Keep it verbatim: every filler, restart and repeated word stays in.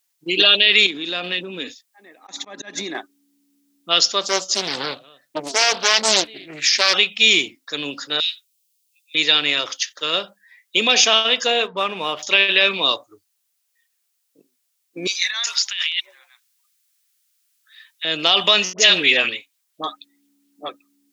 Vilaneri, Vilanerumes. Astvajajina. Astvajajina. Bani Shariki Kanukna, Irani Archka. Ima Sharika Banum Australia Mapru. Nalbanjan Virani.